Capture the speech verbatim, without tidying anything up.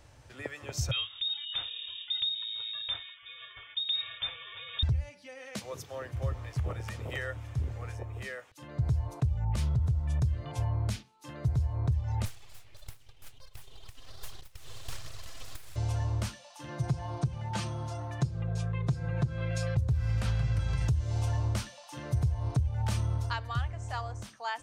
Believe in yourself. What's more important is what is in here, what is in here. I'm Monica Seles, class